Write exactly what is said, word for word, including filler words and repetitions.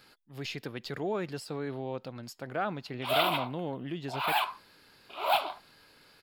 высчитывать эр о ай для своего там Инстаграма, Телеграма. Ну, люди захотят...